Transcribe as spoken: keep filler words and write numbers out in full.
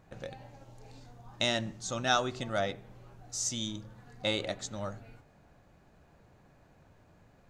of it. And so now we can write C A X N O R